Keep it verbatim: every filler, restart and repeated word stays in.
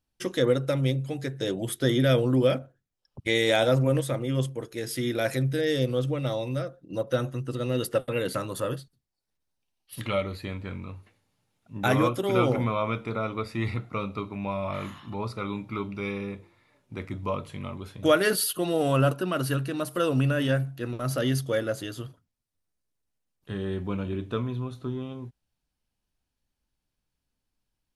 mucho que ver también con que te guste ir a un lugar, que hagas buenos amigos, porque si la gente no es buena onda, no te dan tantas ganas de estar regresando, ¿sabes? Claro, sí, entiendo. Hay Yo creo que me otro, va a meter a algo así pronto, como a voy a buscar algún club de, de kickboxing o algo así. ¿cuál es como el arte marcial que más predomina allá? ¿Qué más hay escuelas y eso? Eh, bueno, yo ahorita mismo estoy en